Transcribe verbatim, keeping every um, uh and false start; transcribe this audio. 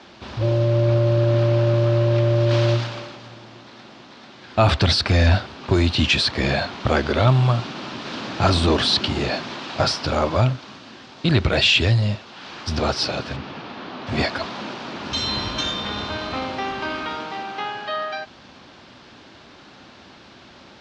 Авторская поэтическая программа «Азорские острова» или «Прощание с двадцатым веком».